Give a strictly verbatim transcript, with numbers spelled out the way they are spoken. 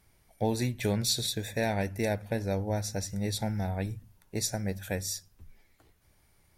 Rosie Jones se fait arrêter après avoir assassiné son mari et sa maîtresse.